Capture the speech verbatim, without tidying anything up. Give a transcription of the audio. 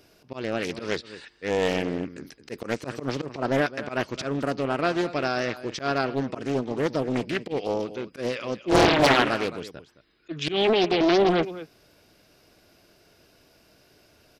Vale, vale, entonces eh, te conectas con nosotros para ver, para escuchar un rato la radio, para escuchar algún partido en concreto, algún equipo, o, te, o tú tienes la radio puesta. Yo los domingos